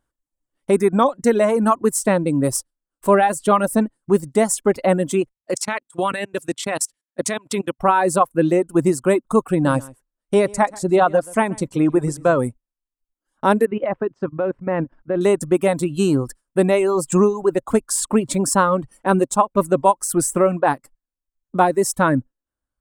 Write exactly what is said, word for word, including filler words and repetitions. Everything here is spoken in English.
He did not delay notwithstanding this, for as Jonathan, with desperate energy, attacked one end of the chest, attempting to prise off the lid with his great cookery knife, he attacked the other frantically with his bowie. Under the efforts of both men, the lid began to yield, the nails drew with a quick screeching sound, and the top of the box was thrown back. By this time,